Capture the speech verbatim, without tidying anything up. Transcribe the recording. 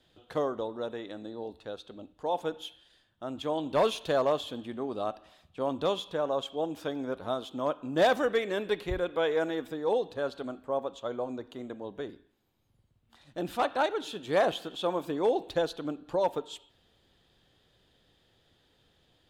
occurred already in the Old Testament prophets. And John does tell us, and you know that, John does tell us one thing that has not never been indicated by any of the Old Testament prophets, how long the kingdom will be. In fact, I would suggest that some of the Old Testament prophets